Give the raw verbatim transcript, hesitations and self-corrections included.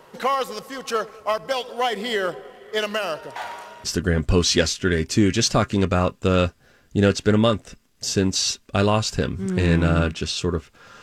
Cars of the future are built right here in America. Instagram post yesterday, too, just talking about the, you know, it's been a month since I lost him, mm. and uh, just sort of